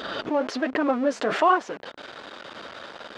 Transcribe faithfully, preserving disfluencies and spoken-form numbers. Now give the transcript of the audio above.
What's become of Mister Fawcett?